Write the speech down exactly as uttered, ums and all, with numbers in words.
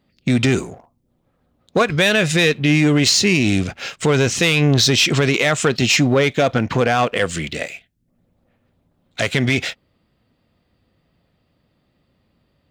you do? What benefit do you receive for the things that you, for the effort that you wake up and put out every day? I can be